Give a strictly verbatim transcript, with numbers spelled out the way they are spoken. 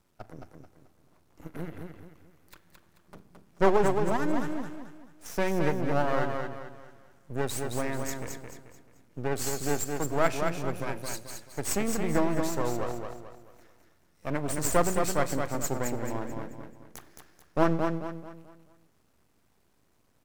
There was one thing that marred this landscape, this, this progression of events that seemed to be going so well. And it was the seventy-second Pennsylvania Monument. On